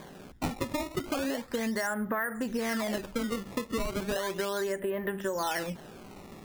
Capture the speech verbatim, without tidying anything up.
With the toilet stand down, Barb began an extended sick leave availability at the end of July.